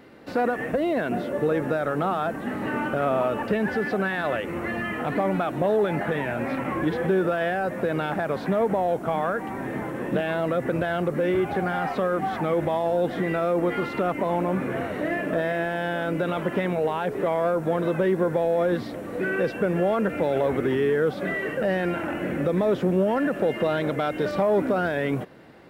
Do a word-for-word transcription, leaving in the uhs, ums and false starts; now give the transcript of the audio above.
Set up pins, believe that or not, uh, ten cents an alley. I'm talking about bowling pins. Used to do that. Then I had a snowball cart down, up and down the beach, and I served snowballs, you know, with the stuff on them. And then I became a lifeguard, one of the Beaver Boys. It's been wonderful over the years. And the most wonderful thing about this whole thing